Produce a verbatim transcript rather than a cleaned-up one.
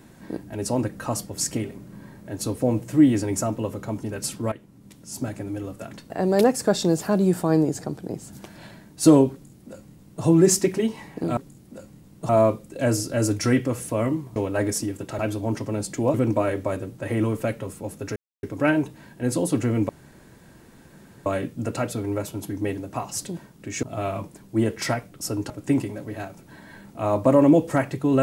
and it's on the cusp of scaling. And so Form three is an example of a company that's right smack in the middle of that. And my next question is, how do you find these companies? So holistically, mm. uh, Uh, as, as a Draper firm, or a legacy of the types of entrepreneurs to us, driven by, by the, the halo effect of, of the Draper brand, and it's also driven by, by the types of investments we've made in the past mm. to show uh, we attract certain type of thinking that we have. Uh, but on a more practical level,